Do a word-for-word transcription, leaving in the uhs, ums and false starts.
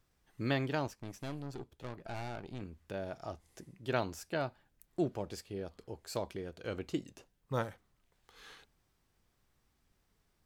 Men granskningsnämndens uppdrag är inte att granska opartiskhet och saklighet över tid. Nej.